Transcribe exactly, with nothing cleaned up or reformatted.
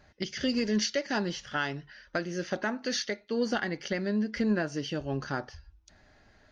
Ich kriege den Stecker nicht rein, weil diese verdammte Steckdose eine klemmende Kindersicherung hat.